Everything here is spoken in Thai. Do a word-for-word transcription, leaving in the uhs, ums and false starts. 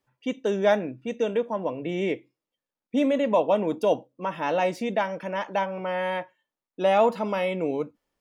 พี่เตือนพี่เตือนด้วยความหวังดีพี่ไม่ได้บอกว่าหนูจบมหาลัยชื่อดังคณะดังมาแล้วทำไมหนู